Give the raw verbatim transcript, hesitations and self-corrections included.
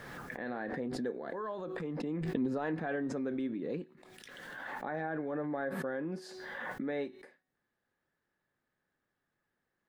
and I painted it white. For all the painting and design patterns on the B B eight, I had one of my friends make